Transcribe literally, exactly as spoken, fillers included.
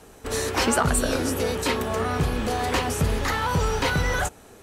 She's awesome.